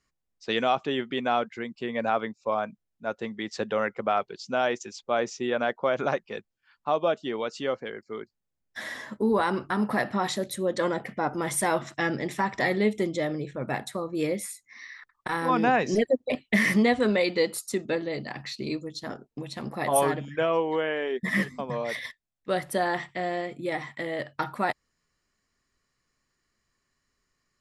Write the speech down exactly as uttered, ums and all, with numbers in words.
So, you know, after you've been out drinking and having fun, nothing beats a doner kebab. It's nice, it's spicy, and I quite like it. How about you? What's your favorite food? Oh, I'm I'm quite partial to a doner kebab myself. Um, in fact, I lived in Germany for about twelve years. Oh, Um, nice. never ma- never made it to Berlin actually, which I'm which I'm quite Oh, sad no way. about. Come on. But uh, uh, yeah, uh, I quite